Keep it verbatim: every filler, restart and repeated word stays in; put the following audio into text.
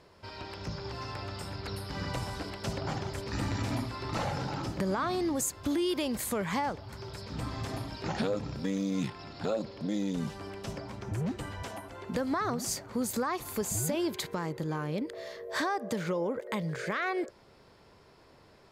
The lion was pleading for help. Help me, help me. The mouse, whose life was saved by the lion, heard the roar and ran